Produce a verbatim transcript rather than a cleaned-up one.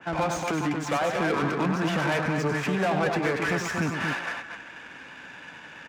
Apostel die Zweifel und Unsicherheiten so vieler heutiger Christen